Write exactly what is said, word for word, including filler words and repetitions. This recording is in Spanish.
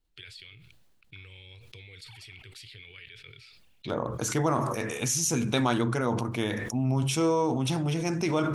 respiración, no tomo el suficiente oxígeno o aire, ¿sabes? Claro, es que bueno, e- ese es el tema, yo creo, porque mucho, mucha, mucha gente igual